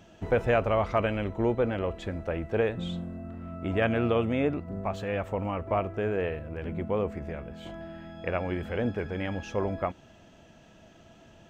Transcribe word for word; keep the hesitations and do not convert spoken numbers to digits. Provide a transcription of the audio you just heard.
Empecé a trabajar en el club en el ochenta y tres y ya en el dos mil pasé a formar parte de, del equipo de oficiales. Era muy diferente, teníamos solo un campo.